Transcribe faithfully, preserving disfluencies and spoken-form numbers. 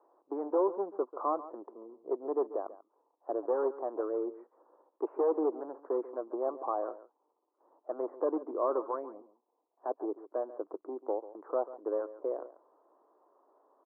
The indulgence of Constantine admitted them, at a very tender age, to share the administration of the empire, and they studied the art of reigning at the expense of the people entrusted to their care.